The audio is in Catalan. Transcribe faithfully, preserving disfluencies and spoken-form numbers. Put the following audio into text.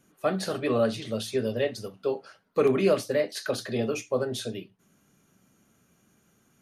Fan servir la legislació de drets d'autor per obrir els drets que els creadors poden cedir.